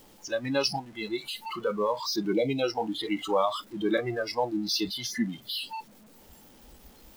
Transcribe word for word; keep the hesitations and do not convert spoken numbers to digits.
L'aménagement numérique, tout d'abord, c'est de l'aménagement du territoire et de l'aménagement d'initiatives publiques.